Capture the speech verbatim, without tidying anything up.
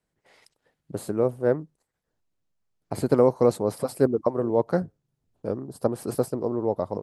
بس اللي هو فاهم، حسيت اللي هو خلاص هو استسلم للامر الواقع. فاهم، استمس- استسلم لامر الواقع خلاص.